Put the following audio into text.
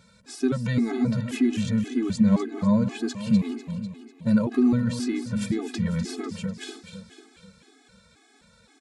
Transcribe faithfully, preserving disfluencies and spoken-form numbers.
Instead of being a hunted fugitive, he was now acknowledged as king, and openly received the fealty of his subjects.